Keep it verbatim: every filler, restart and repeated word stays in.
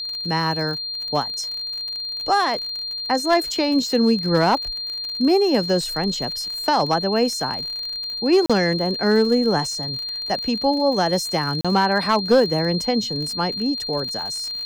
matter what. But as life changed and we grew up, many of those friendships fell by the wayside. We learned an early lesson that people will let us down no matter how good their intentions might be towards us.